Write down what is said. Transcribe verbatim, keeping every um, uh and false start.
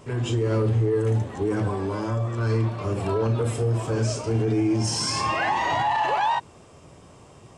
Energy out here. We have a long night of wonderful festivities.